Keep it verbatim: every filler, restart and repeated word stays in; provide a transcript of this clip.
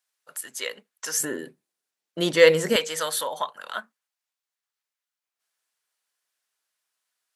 之间，就是你觉得你是可以接受说谎的吗？